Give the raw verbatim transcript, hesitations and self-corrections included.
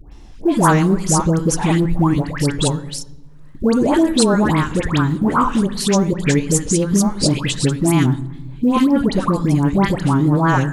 His eye only sought those highly pointed explorers. While the others were one after one, we often explored the traits he was most interested to examine. He had no difficulty in identifying the latter.